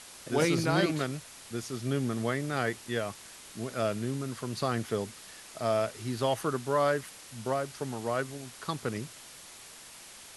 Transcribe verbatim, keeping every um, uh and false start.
Wayne this is Knight. Newman. This is Newman. Wayne Knight. Yeah, uh, Newman from Seinfeld. Uh, he's offered a bribe bribe from a rival company